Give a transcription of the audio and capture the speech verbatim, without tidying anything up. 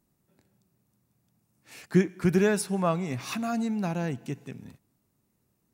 그, 그들의 소망이 하나님 나라에 있기 때문에